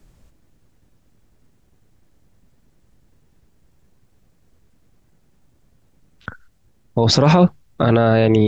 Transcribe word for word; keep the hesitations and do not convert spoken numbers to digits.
هو بصراحة أنا يعني